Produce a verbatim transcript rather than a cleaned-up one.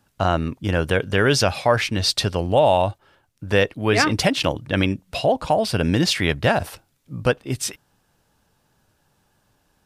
um, you know, there there is a harshness to the law that was yeah. intentional. I mean, Paul calls it a ministry of death, but it's